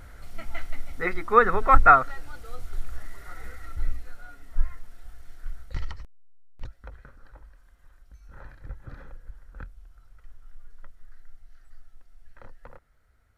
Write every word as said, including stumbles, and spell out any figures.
Deixa de coisa, eu vou cortar.